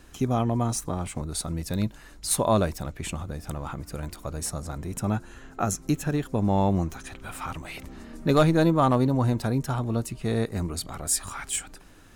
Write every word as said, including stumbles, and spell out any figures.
کی برنامه است و شما دوستان میتونین سوالایتان، پیشنهادایتان و همینطور انتقادهای سازنده ایتان از این طریق با ما منتقل بفرمایید. نگاهی داریم به عناوین مهمترین تحولاتی که امروز بررسی خواهد شد.